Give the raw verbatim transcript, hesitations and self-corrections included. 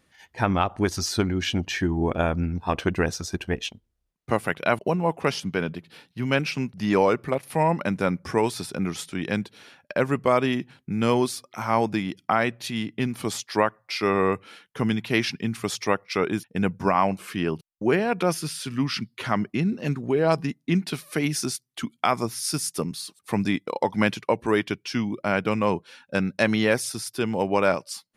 come up with a solution to um, how to address the situation. Perfect. I have one more question, Benedikt. You mentioned the oil platform and then process industry, and everybody knows how the I T infrastructure, communication infrastructure is in a brown field. Where does the solution come in, and where are the interfaces to other systems, from the augmented operator to, I don't know, an M E S system or what else?